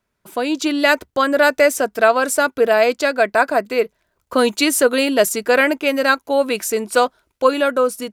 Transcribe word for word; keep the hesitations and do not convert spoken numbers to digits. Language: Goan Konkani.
फई जिल्ल्यांत पंदरा ते सतरा वर्सां पिरायेच्या गटा खातीर खंयचीं सगळीं लसीकरण केंद्रां कोव्हॅक्सिनचो पयलो डोस दितात?